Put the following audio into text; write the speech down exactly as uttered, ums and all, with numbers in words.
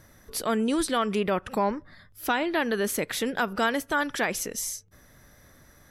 on news laundry dot com, filed under the section Afghanistan Crisis.